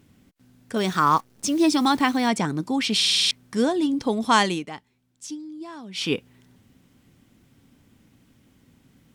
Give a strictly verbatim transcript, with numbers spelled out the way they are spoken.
各位好，今天熊猫太后要讲的故事是格林童话里的金钥匙。